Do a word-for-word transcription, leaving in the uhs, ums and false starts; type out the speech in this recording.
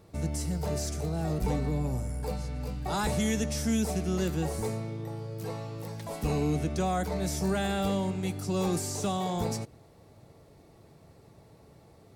The tempest loudly roars, I hear the truth that liveth. Though the darkness round me close songs